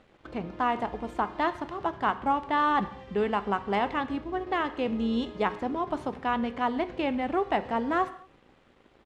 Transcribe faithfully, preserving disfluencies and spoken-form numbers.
แข็งตายจากอุปสรรคด้านสภาพอากาศรอบด้านโดยหลักๆแล้วทางทีมผู้พัฒนาเกมนี้อยากจะมอบประสบการณ์ในการเล่นเกมในรูปแบบการล่า